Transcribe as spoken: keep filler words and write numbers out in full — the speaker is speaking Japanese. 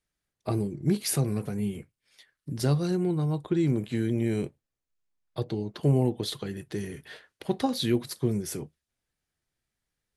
あの、ミキサーの中に、じゃがいも、生クリーム、牛乳、あと、トウモロコシとか入れて、ポタージュよく作るんですよ。